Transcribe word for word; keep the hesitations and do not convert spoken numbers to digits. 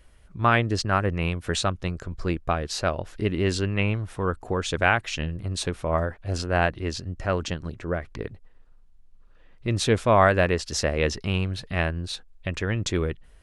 Mind is not a name for something complete by itself. It is a name for a course of action insofar as that is intelligently directed. Insofar, that is to say, as aims, ends, enter into it,